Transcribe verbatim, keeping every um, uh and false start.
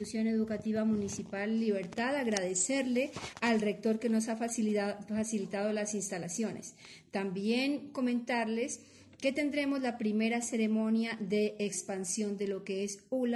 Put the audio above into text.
Institución Educativa Municipal Libertad, agradecerle al rector que nos ha facilitado, facilitado las instalaciones. También comentarles que tendremos la primera ceremonia de expansión de lo que es U L A